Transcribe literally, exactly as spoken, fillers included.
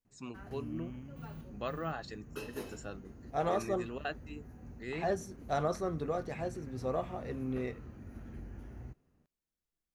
جسمه كله بره عشان تستفيد التسلل. انا لان اصلا دلوقتي ايه. حاسس انا اصلا دلوقتي حاسس بصراحة ان